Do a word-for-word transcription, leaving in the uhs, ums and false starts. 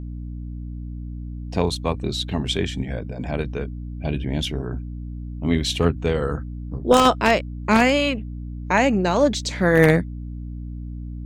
Tell us about this conversation you had then. How did that, how did you answer her? I mean, we start there. Well, I, I, I acknowledged her